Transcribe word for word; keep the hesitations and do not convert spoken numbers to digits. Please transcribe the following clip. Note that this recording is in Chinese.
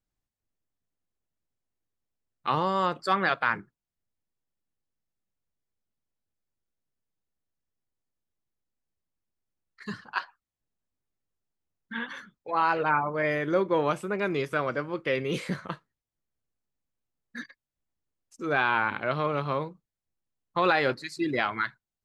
哦，撞了单。哇啦喂！如果我是那个女生，我都不给你。是啊，然后然后后来有继续聊吗？